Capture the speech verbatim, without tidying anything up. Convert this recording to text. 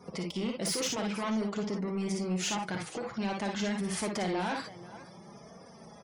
narkotyki. Susz marihuany ukryty był między innymi w szafkach w kuchni, a także w fotelach.